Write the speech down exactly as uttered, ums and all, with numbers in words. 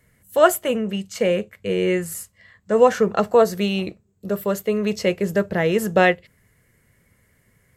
First thing we check is the washroom. Of course, we the first thing we check is the price, but